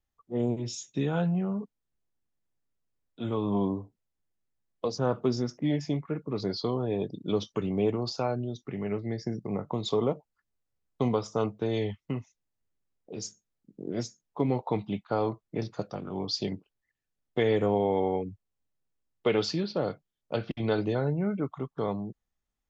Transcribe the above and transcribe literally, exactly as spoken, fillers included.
Este año lo dudo. O sea, pues es que siempre el proceso de los primeros años, primeros meses de una consola son bastante, mm, es, es como complicado el catálogo siempre. Pero, pero sí, o sea, al final de año yo creo que vamos.